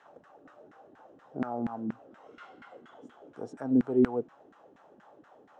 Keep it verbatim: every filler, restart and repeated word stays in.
And I'll um, just end the video with